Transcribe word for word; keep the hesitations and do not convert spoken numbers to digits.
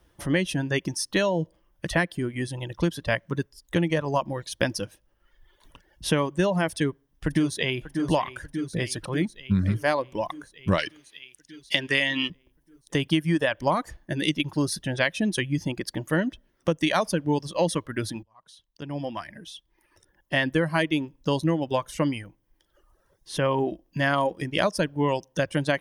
information, they can still attack you using an Eclipse attack, but it's going to get a lot more expensive. So they'll have to produce a produce block, a, produce basically, a, mm-hmm. a valid block. Right. And then they give you that block, and it includes the transaction, so you think it's confirmed. But the outside world is also producing blocks, the normal miners. And they're hiding those normal blocks from you. So now in the outside world, that transaction